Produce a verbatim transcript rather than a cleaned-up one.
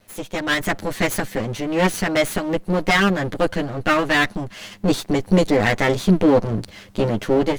sich der Mainzer Professor für Ingenieursvermessung mit modernen Brücken und Bauwerken, nicht mit mittelalterlichen Burgen. Die Methode